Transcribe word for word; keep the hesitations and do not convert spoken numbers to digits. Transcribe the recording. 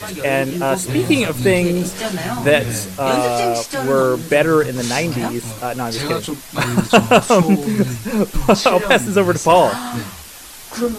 And uh, speaking of things that uh, were better in the nineties, uh, no, I'm just kidding. um, I'll pass this over to Paul.